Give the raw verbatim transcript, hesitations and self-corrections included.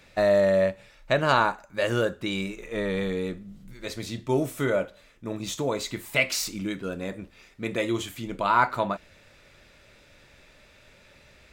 Uh, han har, hvad hedder det, uh, hvad skal man sige, bogført nogle historiske facts i løbet af natten. Men da Josefine Brahe kommer